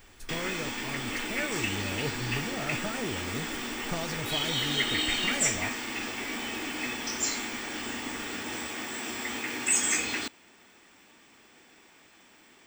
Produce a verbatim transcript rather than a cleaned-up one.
Ontario Highway, causing a five vehicle pileup.